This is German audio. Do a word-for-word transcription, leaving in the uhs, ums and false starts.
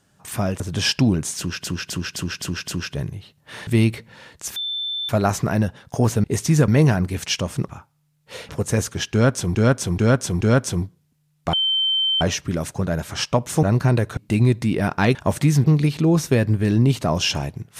also des Stuhls zu, zu, zu, zu, zu, zuständig. Weg zu verlassen eine große ist diese Menge an Giftstoffen. Prozess gestört zum Dör zum Dör zum Dör zum Beispiel aufgrund einer Verstopfung, dann kann der Körper Dinge, die er auf diesem eigentlich loswerden will, nicht ausscheiden.